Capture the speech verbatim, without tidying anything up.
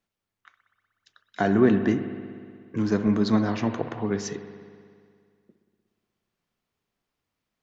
À l'O L B, nous avons besoin d'argent pour progresser.